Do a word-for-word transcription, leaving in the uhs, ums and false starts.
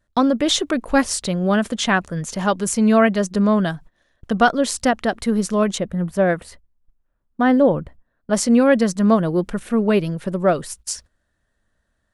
On the bishop requesting one of the chaplains to help the Signora Desdemona, the butler stepped up to his lordship and observed, "My lord, La Signora Desdemona will prefer waiting for the roasts."